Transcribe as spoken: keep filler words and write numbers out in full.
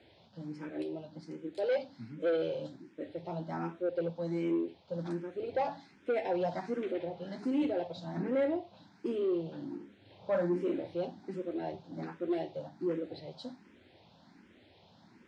Entonces ahora mismo no te sé decir cuál es, uh-huh. eh, perfectamente además pero te lo pueden te lo pueden facilitar, que había que hacer un contrato indefinido a la persona de relevo y por el cien por cien de su jornada de la jornada entera, y es lo que se ha hecho.